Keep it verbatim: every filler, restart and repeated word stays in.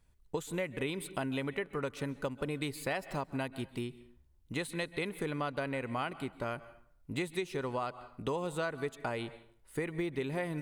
ਉਸ ਨੇ dreams unlimited production company ਦੀ ਸਹਿ ਸਥਾਪਨਾ ਕੀਤੀ, ਜਿਸ ਨੇ ਤਿੰਨ ਫਿਲਮਾਂ ਦਾ ਨਿਰਮਾਣ ਕੀਤਾ, ਜਿਸ ਦੀ ਸ਼ੁਰੂਆਤ ਦੋ ਹਜ਼ਾਰ ਵਿੱਚ ਆਈ, ਫਿਰ ਭੀ ਦਿਲ ਹੈ ਹਿੰਦੁਸਤਾਨੀ।